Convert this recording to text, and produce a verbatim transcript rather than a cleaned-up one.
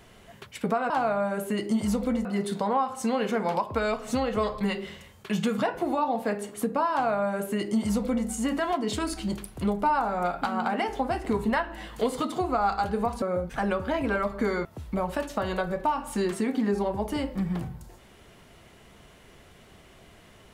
Je peux pas... Euh, ils ont policier tout en noir, sinon les gens ils vont avoir peur, sinon les gens... Mais je devrais pouvoir en fait, c'est pas... Euh, ils ont politisé tellement des choses qui n'ont pas euh, à, à l'être en fait, qu'au final on se retrouve à, à devoir euh, à leurs règles alors que... Bah en fait, il y en avait pas, c'est eux qui les ont inventées. Mm-hmm.